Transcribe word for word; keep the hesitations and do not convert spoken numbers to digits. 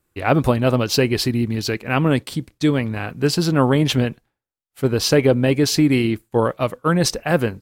Yeah, I've been playing nothing but Sega C D music, and I'm going to keep doing that. This is an arrangement for the Sega Mega C D for of Ernest Evans.